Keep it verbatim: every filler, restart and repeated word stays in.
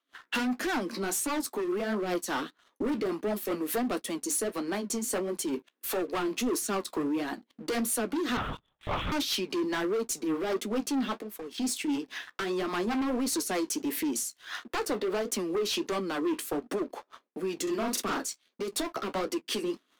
Han Kang na South Korean writer wey dem born for November twenty-seventh nineteen seventy for Gwangju, South Korea. Dem sabi her for how she dey narrate the right wetin happen for history and yamayama wey society dey face. Part of the writing wey she don narrate for book We Do Not Part, they talk about the killing